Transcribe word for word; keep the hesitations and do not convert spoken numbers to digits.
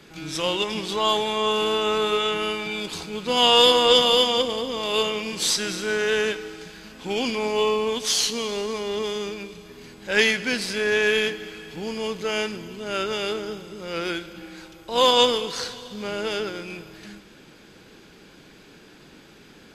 Zalim zalim Khudam sizi unutsun, ey bizi unutanlar. Ah men